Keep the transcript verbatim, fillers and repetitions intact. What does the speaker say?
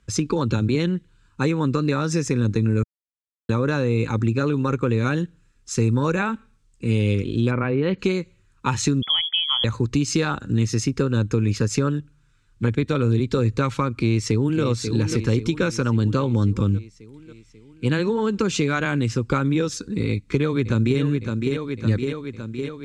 Así como también hay un montón de avances en la tecnología. A la hora de aplicarle un marco legal se demora. Eh, la realidad es que hace un la justicia necesita una actualización respecto a los delitos de estafa que según, los, según las estadísticas han aumentado un montón. En algún momento llegarán esos cambios. Eh, creo que también, creo que también, creo que también, creo que también